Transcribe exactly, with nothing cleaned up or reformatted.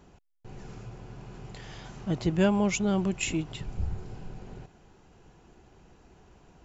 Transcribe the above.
а тебя можно обучить